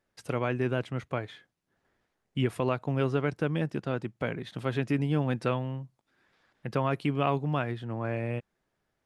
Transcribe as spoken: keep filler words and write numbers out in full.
esse trabalho de idade dos meus pais. Ia falar com eles abertamente, eu estava tipo, pera, isto não faz sentido nenhum, então, então há aqui algo mais, não é?